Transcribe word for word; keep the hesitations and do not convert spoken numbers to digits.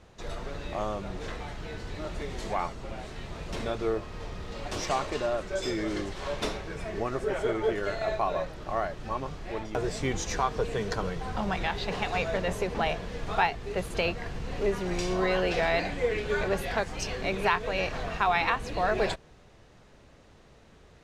Um, wow. Another chalk it up to wonderful food here at Apollo. All right, Mama, what do you have? This huge chocolate thing coming. Oh my gosh, I can't wait for the souffle. But the steak was really good. It was cooked exactly how I asked for, which